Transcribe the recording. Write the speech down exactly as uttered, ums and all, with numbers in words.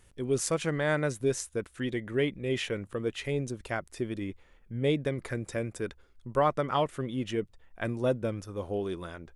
It was such a man as this that freed a great nation from the chains of captivity, made them contented, brought them out from Egypt, and led them to the Holy Land.